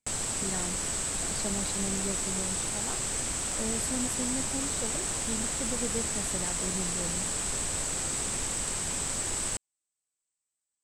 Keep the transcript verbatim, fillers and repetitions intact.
plan, aşama aşama yazılıyormuş falan. Ee, sonra seninle konuşalım. Birlikte bir hedef mesela belirleyelim.